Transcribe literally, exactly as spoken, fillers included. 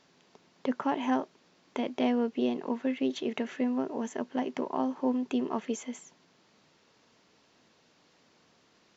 The Court held that there would be an overreach if the framework was applied to all Home Team officers